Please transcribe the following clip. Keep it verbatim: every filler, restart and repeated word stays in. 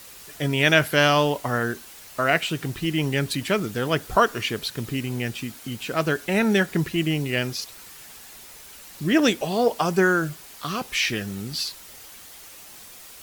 and the N F L are are actually competing against each other. They're like partnerships competing against each other, and they're competing against really all other options